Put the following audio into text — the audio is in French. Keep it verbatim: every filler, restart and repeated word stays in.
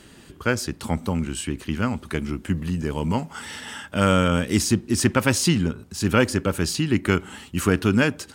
C'est trente ans que je suis écrivain, en tout cas que je publie des romans, euh, et c'est, et c'est pas facile. C'est vrai que c'est pas facile et que il faut être honnête.